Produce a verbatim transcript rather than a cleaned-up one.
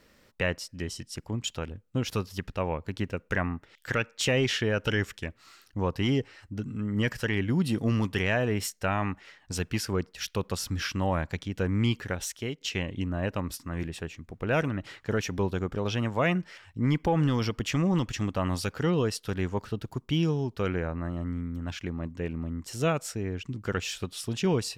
пять-десять секунд, что ли. Ну, что-то типа того. Какие-то прям кратчайшие отрывки. Вот. И некоторые люди умудрялись там записывать что-то смешное, какие-то микроскетчи, и на этом становились очень популярными. Короче, было такое приложение Vine. Не помню уже почему, но почему-то оно закрылось. То ли его кто-то купил, то ли они не нашли модель монетизации. Ну, короче, что-то случилось.